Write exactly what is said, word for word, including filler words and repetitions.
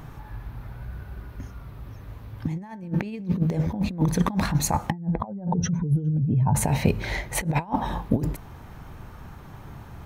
هنا غادي نبيض قدامكم كما قلت لكم خمسة. انا بقاو ديالكم تشوفوا زوج من الإيها صافي سبعة و